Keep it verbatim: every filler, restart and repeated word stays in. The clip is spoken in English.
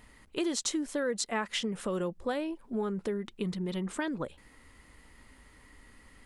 It is two-thirds action photo play, one-third intermittent friendly.